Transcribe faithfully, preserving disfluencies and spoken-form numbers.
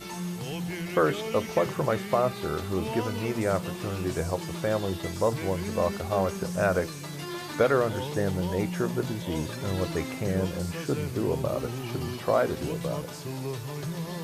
First, a plug for my sponsor, who has given me the opportunity to help the families and loved ones of alcoholics and addicts better understand the nature of the disease and what they can and shouldn't do about it, shouldn't try to do about it.